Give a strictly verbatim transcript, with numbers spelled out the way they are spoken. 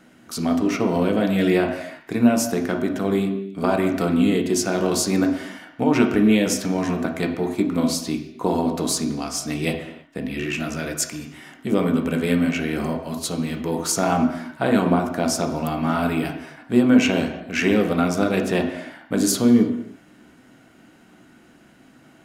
Z Matúšovho evanjelia trinástej kapitoly Varí to nie je tesárov syn môže priniesť možno také pochybnosti, koho to syn vlastne je, ten Ježiš Nazarecký. My veľmi dobre vieme, že jeho otcom je Boh sám a jeho matka sa volá Mária. Vieme, že žil v Nazarete medzi svojimi